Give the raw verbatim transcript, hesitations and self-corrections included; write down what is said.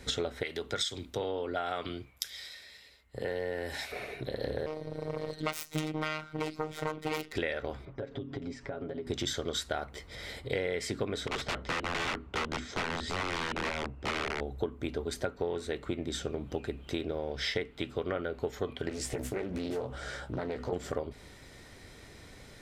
perso la fede, ho perso un po' la, eh, eh, la stima nei confronti del clero per tutti gli scandali che ci sono stati, e siccome sono stati molto diffusi mi ha un po' colpito questa cosa, e quindi sono un pochettino scettico non nel confronto dell'esistenza del Dio ma nel confronto